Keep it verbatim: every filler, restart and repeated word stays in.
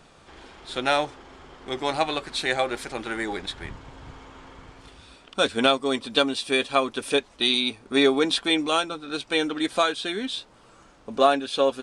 So now we'll go and have a look and see how they fit onto the rear windscreen. Right, we're now going to demonstrate how to fit the rear windscreen blind onto this B M W five series. The blind itself